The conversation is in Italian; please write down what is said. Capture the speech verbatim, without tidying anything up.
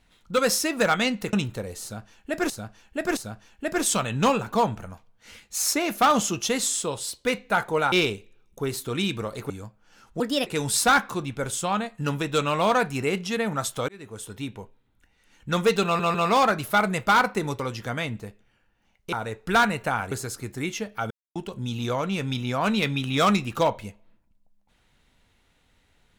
dove se veramente non interessa, le, pers- le, pers- le persone non la comprano. Se fa un successo spettacolare e questo libro e quello, vuol dire che un sacco di persone non vedono l'ora di leggere una storia di questo tipo. Non vedono l'ora di farne parte mitologicamente. E Planetaria, questa scrittrice, ha avuto milioni e milioni e milioni di copie.